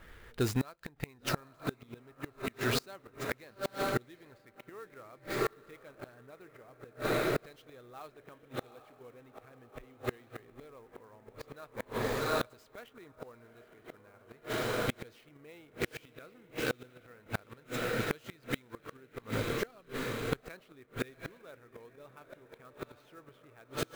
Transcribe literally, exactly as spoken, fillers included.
does not contain terms that limit your future severance. Again, you're leaving a secure job to take an, another job that potentially allows the company to let you go at any time and pay you very, very little or almost nothing. That's especially important in this case for Natalie, because she may, if she doesn't limit her entitlement, because she's being recruited from another job, potentially if they do let her go, they'll have to account for the service she had with the